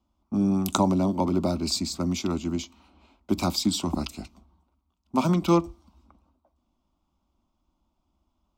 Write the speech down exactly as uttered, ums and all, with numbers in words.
کاملا قابل بررسی است و میشه راجبش به تفصیل صحبت کرد. و همینطور